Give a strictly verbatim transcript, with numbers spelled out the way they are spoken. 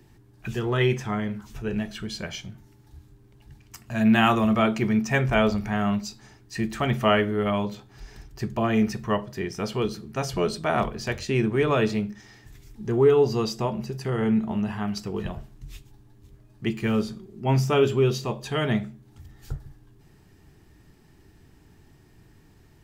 a delay time for the next recession. And now they're on about giving ten thousand pounds to twenty-five year olds to buy into properties. That's what it's, that's what it's about. It's actually realizing the wheels are starting to turn on the hamster wheel, because once those wheels stop turning,